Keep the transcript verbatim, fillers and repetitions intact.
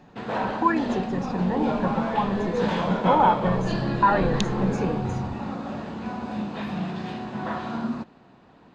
Recordings exist of many of her performances of both full operas, arias, and scenes.